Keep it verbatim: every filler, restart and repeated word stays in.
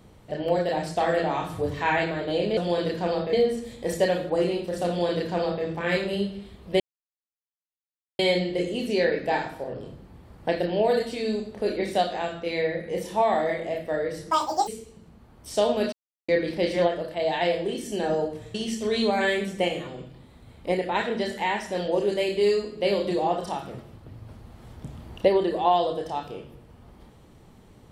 The more that I started off with, hi, my name is, someone to come up is, instead of waiting for someone to come up and find me, then the easier it got for me. Like, the more that you put yourself out there, it's hard at first, but it's so much easier because you're like, okay, I at least know these three lines down. And if I can just ask them, what do they do? They will do all the talking. They will do all of the talking.